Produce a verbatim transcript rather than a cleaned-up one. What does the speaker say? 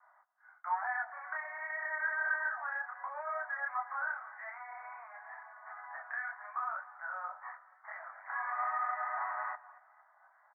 Don't have to live with the boys in my blue jeans and do some butt stuff.